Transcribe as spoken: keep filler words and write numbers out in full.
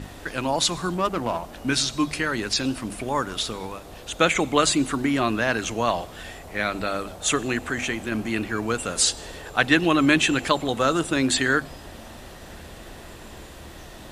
and also her mother-in-law, Missus Bucari. It's in from Florida, so a special blessing for me on that as well, and uh, certainly appreciate them being here with us. I did want to mention a couple of other things here.